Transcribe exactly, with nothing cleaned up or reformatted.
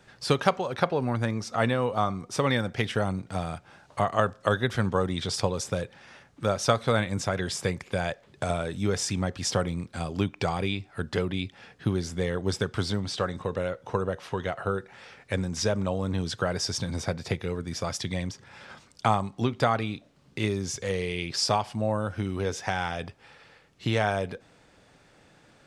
So a couple, a couple of more things. I know um, somebody on the Patreon, uh, our, our our good friend Brody, just told us that the South Carolina insiders think that uh, U S C might be starting uh, Luke Doty or Doty, who is their was their presumed starting quarterback quarterback before he got hurt, and then Zeb Nolan, who was a grad assistant, has had to take over these last two games. Um, Luke Doty is a sophomore who has had he had